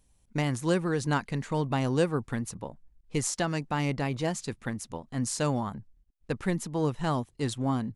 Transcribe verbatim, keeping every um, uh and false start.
Man's liver is not controlled by a liver principle, his stomach by a digestive principle, and so on. The principle of health is one.